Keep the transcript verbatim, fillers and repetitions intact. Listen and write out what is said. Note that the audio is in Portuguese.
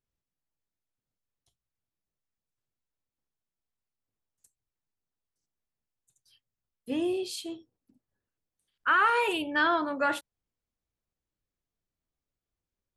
Vixe. Ai, não, não gosto.